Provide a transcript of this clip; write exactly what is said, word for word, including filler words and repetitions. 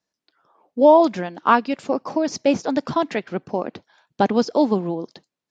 Waldron argued for a course based on the contract report, but was overruled.